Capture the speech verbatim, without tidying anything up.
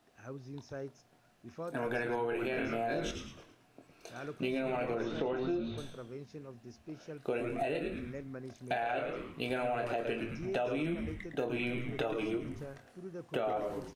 house insights. Before and we're going to go over here and manage. You're going to want to go to sources, go to edit, add. You're going to want to type in w w w dot